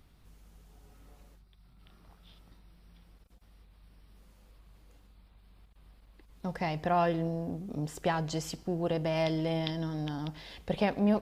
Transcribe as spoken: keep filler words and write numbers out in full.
Ok, però il- spiagge sicure, belle, non- perché mio,